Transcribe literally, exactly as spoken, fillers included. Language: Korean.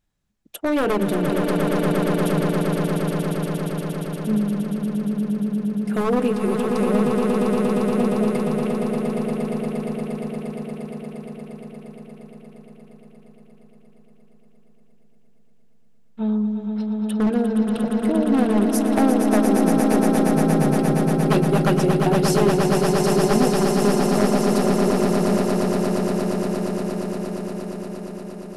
초여름전, 음, 겨울이 되게 좋대요. 아, 저는 도쿄는 스파스타고 약간 이제 날씨